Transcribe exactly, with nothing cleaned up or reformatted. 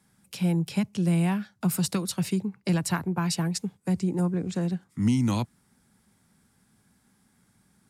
Kan en kat lære at forstå trafikken, eller tager den bare chancen? Hvad er din oplevelse af det? Min op.